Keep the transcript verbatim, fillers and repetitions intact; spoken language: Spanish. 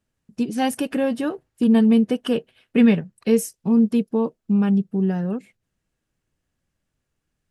Ti- ¿Sabes qué creo yo? Finalmente que, primero, es un tipo manipulador.